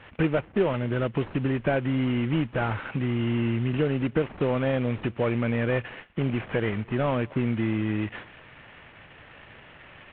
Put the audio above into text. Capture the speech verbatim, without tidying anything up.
privazione della possibilità di vita di milioni di persone non si può rimanere indifferenti, no? E quindi